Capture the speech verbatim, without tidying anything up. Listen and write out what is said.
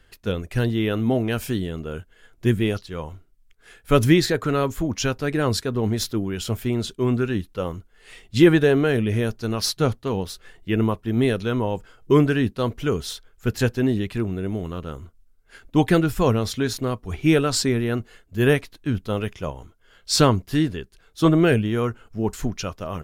Den kan ge en många fiender, det vet jag. För att vi ska kunna fortsätta granska de historier som finns under ytan ger vi dig möjligheten att stötta oss genom att bli medlem av Under ytan plus för trettionio kronor i månaden. Då kan du förhandslyssna på hela serien direkt utan reklam, samtidigt som det möjliggör vårt fortsatta arbete.